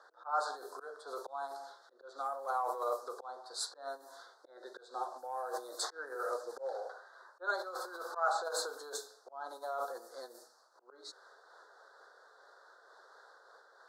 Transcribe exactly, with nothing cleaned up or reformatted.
positive grip to the blank. It does not allow the, the blank to spin, and it does not mar the interior of the bowl. Then I go through the process of just lining up and, and re